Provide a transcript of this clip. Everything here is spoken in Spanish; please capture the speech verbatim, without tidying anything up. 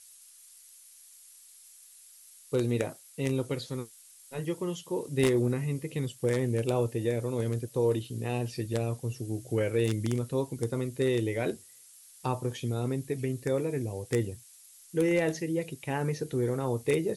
Pues mira, en lo personal yo conozco de una gente que nos puede vender la botella de ron, obviamente todo original, sellado con su Q R de INVIMA, todo completamente legal, a aproximadamente veinte dólares la botella. Lo ideal sería que cada mesa tuviera una botella,